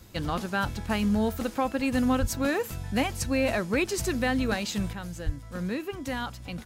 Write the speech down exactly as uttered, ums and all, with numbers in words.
You're not about to pay more for the property than what it's worth? That's where a registered valuation comes in, removing doubt and